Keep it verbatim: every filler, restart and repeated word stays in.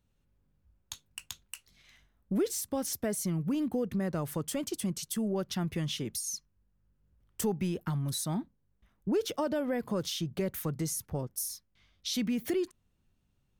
Which sports person win gold medal for twenty twenty-two World Championships? Tobi Amusan. Which other record she get for this sport? She be three